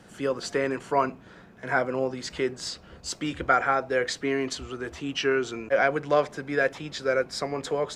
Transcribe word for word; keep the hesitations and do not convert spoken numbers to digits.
feel to stand in front and having all these kids speak about how their experiences with their teachers. And I would love to be that teacher that someone talks